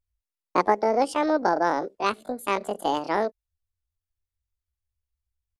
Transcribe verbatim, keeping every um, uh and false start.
و با داداشم و بابام رفتیم سمت تهران.